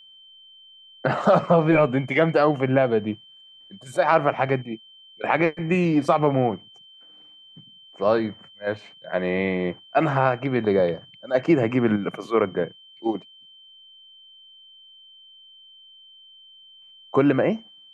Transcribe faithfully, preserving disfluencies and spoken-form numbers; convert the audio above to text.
ابيض، انت جامده قوي في اللعبه دي. انت ازاي عارفه الحاجات دي؟ الحاجات دي صعبه موت. طيب ماشي يعني. انا هجيب اللي جايه، انا اكيد هجيب اللي في الزوره الجايه. قولي. كل ما ايه؟